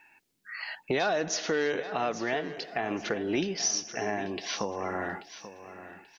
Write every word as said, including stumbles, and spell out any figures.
Yeah, it's for uh, rent and for lease and for